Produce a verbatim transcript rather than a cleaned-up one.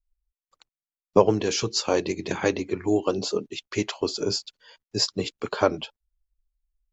Warum der Schutzheilige der heilige Lorenz und nicht Petrus ist, ist nicht bekannt.